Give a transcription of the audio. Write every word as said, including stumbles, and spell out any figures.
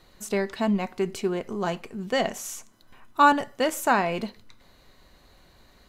They're connected to it like this. On this side,